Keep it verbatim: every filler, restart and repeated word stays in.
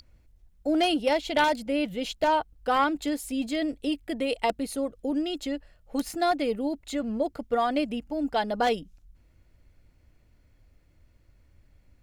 उ'नें यश राज दे रिश्ता काम च सीजन इक दे एपिसोड उन्नी च हुस्ना दे रूप च मुक्ख परौह्‌ने दी भूमका नभाई।